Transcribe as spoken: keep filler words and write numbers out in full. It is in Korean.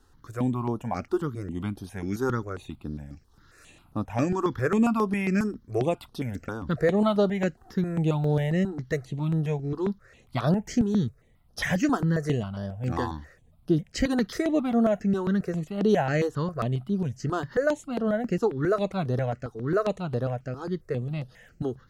그 정도로 좀 압도적인 유벤투스의 우세라고 할 수 있겠네요. 어, 다음으로 베로나 더비는 뭐가 특징일까요? 베로나 더비 같은 경우에는 일단 기본적으로 양 팀이 자주 만나질 않아요. 그러니까 아. 최근에 키예브 베로나 같은 경우에는 계속 세리아에서 많이 뛰고 있지만 헬라스 베로나는 계속 올라갔다가 내려갔다가 올라갔다가 내려갔다가 하기 때문에 뭐